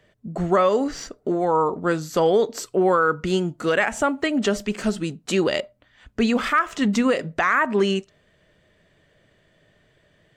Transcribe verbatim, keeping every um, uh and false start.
growth or results or being good at something just because we do it. But you have to do it badly.